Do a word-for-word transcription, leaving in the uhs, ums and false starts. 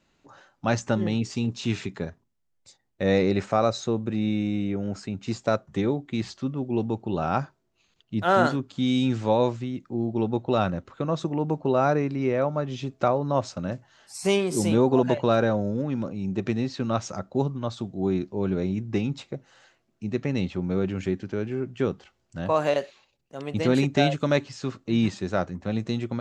mas também Hum. científica. É, ele fala sobre um cientista ateu que estuda o globo ocular e tudo Ah, que envolve o globo ocular, né? Porque o nosso globo ocular, ele é uma digital nossa, né? sim, O sim, meu globo correto. ocular é um, ima- independente se o nosso, a cor do nosso oi- olho é idêntica, independente, o meu é de um jeito, o teu é de, de outro, né? Correto. É uma Então ele entende identidade. como é que isso, isso, exato. Então ele entende como